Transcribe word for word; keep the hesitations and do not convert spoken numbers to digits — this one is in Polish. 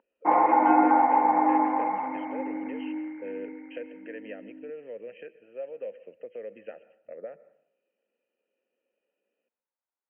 również przed gremiami, które wywodzą się z zawodowców. To, co robi zarząd, prawda?